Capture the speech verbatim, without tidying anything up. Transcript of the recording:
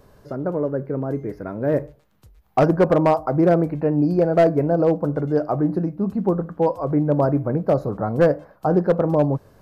சண்டை பல வைக்கிற மாதிரி பேசுகிறாங்க. அதுக்கப்புறமா அபிராமி கிட்ட நீ என்னடா என்ன லவ் பண்ணுறது அப்படின்னு சொல்லி தூக்கி போட்டுட்டு போ அப்படின்ற மாதிரி வனிதா சொல்கிறாங்க. அதுக்கப்புறமா